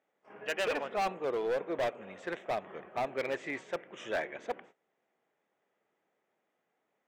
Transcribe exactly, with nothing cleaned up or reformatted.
जगह सिर्फ काम करो और कोई बात नहीं, सिर्फ काम करो, काम करने से सब कुछ हो जाएगा सब।